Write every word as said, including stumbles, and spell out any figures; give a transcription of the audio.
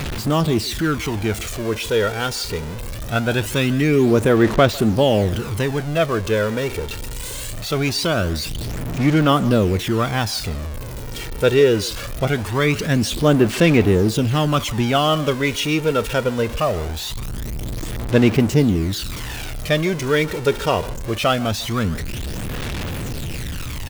It's not a spiritual gift for which they are asking, and that if they knew what their request involved, they would never dare make it. So he says, "You do not know what you are asking." That is, what a great and splendid thing it is, and how much beyond the reach even of heavenly powers. Then he continues, "Can you drink the cup which I must drink?"